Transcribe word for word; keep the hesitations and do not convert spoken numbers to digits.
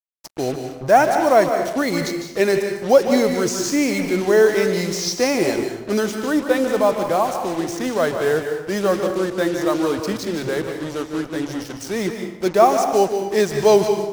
That's what I preach, and it's what you have received and wherein you stand. And there's three things about the gospel we see right there. These aren't the three things that I'm really teaching today, but these are three things you should see. The gospel is both